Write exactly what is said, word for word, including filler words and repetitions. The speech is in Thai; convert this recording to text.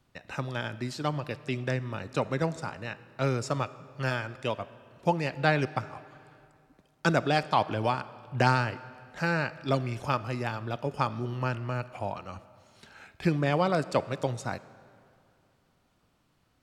เนี่ยทำงานดิจิทัลมาร์เก็ตติ้งได้ไหมจบไม่ต้องสายเนี่ยเออสมัครงานเกี่ยวกับพวกเนี้ยได้หรือเปล่าอันดับแรกตอบเลยว่าได้ถ้าเรามีความพยายามแล้วก็ความมุ่งมั่นมากพอเนาะถึงแม้ว่าเราจบไม่ตรงสาย